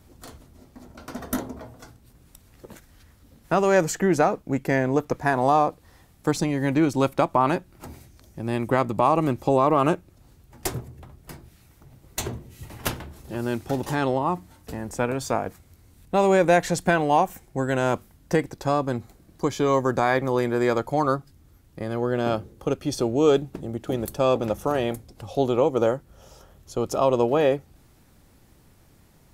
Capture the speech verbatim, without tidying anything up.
Now that we have the screws out, we can lift the panel out. First thing you're going to do is lift up on it, and then grab the bottom and pull out on it. And then pull the panel off and set it aside. Now that we have the access panel off, we're going to take the tub and push it over diagonally into the other corner. And then we're going to put a piece of wood in between the tub and the frame to hold it over there so it's out of the way.